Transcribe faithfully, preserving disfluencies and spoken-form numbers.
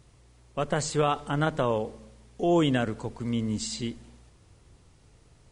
私はあなたを大いなる国民にし、